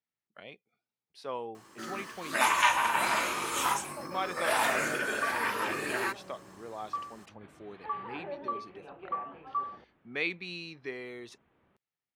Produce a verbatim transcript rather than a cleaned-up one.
right? So in twenty twenty-two, you might have thought you start to realize in twenty twenty-four that maybe there's a different way. Maybe there's